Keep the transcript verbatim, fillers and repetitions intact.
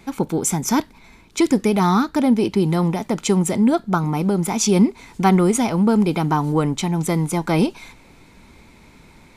phục vụ sản xuất. Trước thực tế đó, các đơn vị thủy nông đã tập trung dẫn nước bằng máy bơm dã chiến và nối dài ống bơm để đảm bảo nguồn cho nông dân gieo cấy.